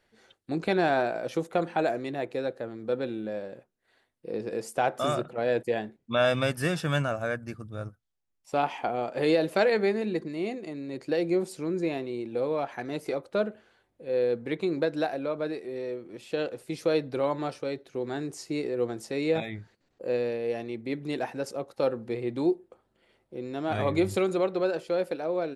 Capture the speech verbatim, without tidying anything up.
ممكن اشوف كام حلقة منها كده، كان من باب ال- استعادة اه، الذكريات يعني. ما ما يتزهقش منها الحاجات دي، خد بالك. صح. اه، هي الفرق بين الاتنين ان تلاقي جيم اوف ثرونز يعني اللي هو حماسي اكتر. بريكنج باد لا، اللي هو بادئ آه، شا- في شوية دراما، شوية رومانسي رومانسية. ايوه، آه، يعني بيبني الاحداث اكتر بهدوء. انما هو جيم اوف ايوه. ثرونز برضو بدأ شوية في الاول